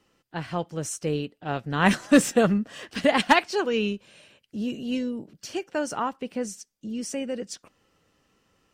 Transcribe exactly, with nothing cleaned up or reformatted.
a helpless state of nihilism, but actually you you tick those off because you say that it's